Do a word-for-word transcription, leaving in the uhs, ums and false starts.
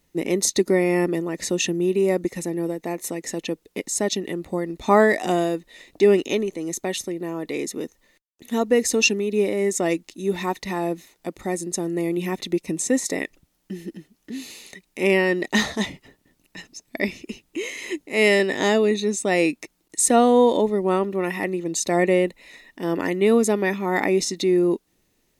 the Instagram and like social media, because I know that that's like such a such an important part of doing anything, especially nowadays with how big social media is. Like, you have to have a presence on there and you have to be consistent. And I, I'm sorry. And I was just like so overwhelmed when I hadn't even started. Um, I knew it was on my heart. I used to do